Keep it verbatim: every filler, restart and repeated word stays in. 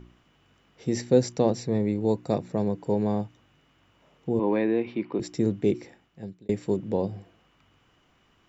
His first thoughts when we woke up from a coma were whether he could still bake and play football.